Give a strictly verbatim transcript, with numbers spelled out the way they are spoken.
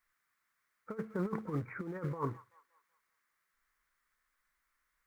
Pir siwir xwe çûne ban